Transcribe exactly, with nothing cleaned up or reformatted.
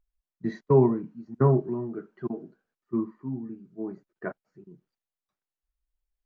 The story is no longer told through fully voiced cutscenes.